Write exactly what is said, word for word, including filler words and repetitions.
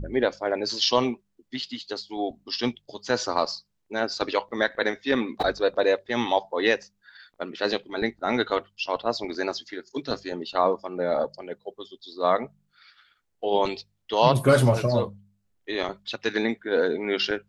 bei mir der Fall, dann ist es schon wichtig, dass du bestimmte Prozesse hast. Ne, das habe ich auch gemerkt bei den Firmen, also bei der Firmenaufbau jetzt. Ich weiß nicht, ob du mein LinkedIn angeschaut hast und gesehen hast, wie viele Unterfirmen ich habe von der, von der Gruppe sozusagen. Und dort... Ich gleich mal schauen. Also, ja, ich habe dir den Link äh, gestellt.